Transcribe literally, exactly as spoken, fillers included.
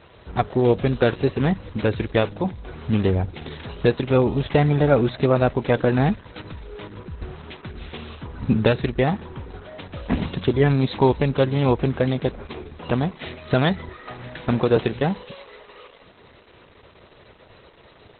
आपको ओपन करते समय दस रुपये आपको मिलेगा। दस रुपये उस टाइम मिलेगा। उसके बाद आपको क्या करना है, दस रुपया। तो चलिए हम इसको ओपन कर लिए। ओपन करने के समय समय हमको दस रुपया